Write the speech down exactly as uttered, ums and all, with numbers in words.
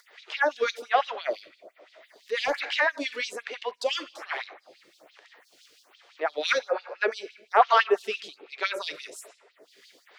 It can work the other way. There actually can be a reason people don't pray. Now, why? Let me outline the thinking. It goes like this.